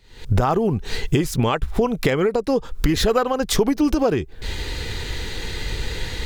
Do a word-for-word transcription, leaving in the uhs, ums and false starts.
দারুণ! এই স্মার্টফোন ক্যামেরাটা তো পেশাদার মানের ছবি তুলতে পারে।